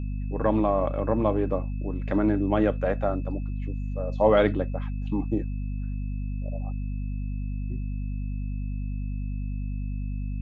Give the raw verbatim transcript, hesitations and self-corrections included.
والرمله الرمله بيضاء، وكمان الميه بتاعتها انت ممكن تشوف صوابع رجلك تحت الميه.